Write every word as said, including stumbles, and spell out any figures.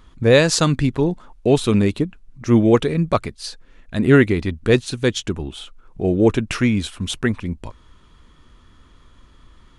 There some people, also naked, drew water in buckets and irrigated beds of vegetables or watered trees from sprinkling pots.